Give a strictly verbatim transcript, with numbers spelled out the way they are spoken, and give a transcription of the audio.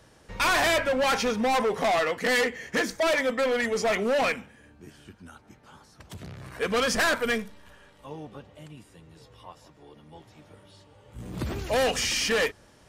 I had to watch his Marvel card, okay? His fighting ability was like one. This should not be possible. Yeah, but it's happening. Oh, but anything is possible in a multiverse. Oh, shit.